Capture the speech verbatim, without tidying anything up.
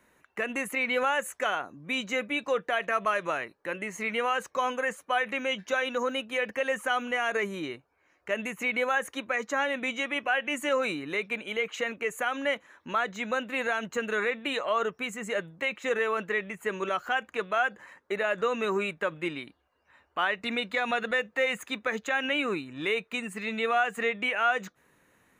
कंदी श्रीनिवास का बीजेपी को टाटा बाय बाय। कंदी श्रीनिवास कांग्रेस पार्टी में ज्वाइन होने की अटकलें सामने आ रही है। कंदी श्रीनिवास की पहचान बीजेपी पार्टी से हुई, लेकिन इलेक्शन के सामने माजी मंत्री रामचंद्र रेड्डी और पीसीसी अध्यक्ष रेवंत रेड्डी से मुलाकात के बाद इरादों में हुई तब्दीली। पार्टी में क्या मतभेद थे इसकी पहचान नहीं हुई, लेकिन श्रीनिवास रेड्डी आज